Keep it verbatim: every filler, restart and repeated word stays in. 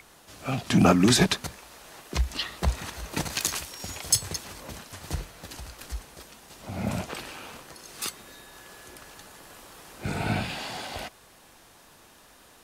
Do not lose it.